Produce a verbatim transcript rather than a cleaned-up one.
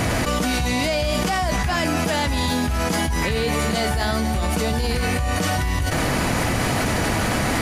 Tu es de bonne famille et très intentionné.